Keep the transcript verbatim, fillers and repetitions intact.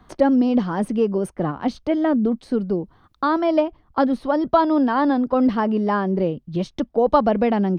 Custom made ಹಾಸಿಗೆಗೋಸ್ಕರ ಅಷ್ಟೆಲ್ಲ ದುಡ್ಡ್ ಸುರ್ದು ಆಮೇಲೆ ಅದು ಸ್ವಲ್ಪನೂ ನಾನ್ ಅನ್ಕೊಂಡ್ ಹಾಗಿಲ್ಲ ಅಂದ್ರೆ ಎಷ್ಟ್ ಕೋಪ ಬರ್ಬೇಡ ನಂಗೆ.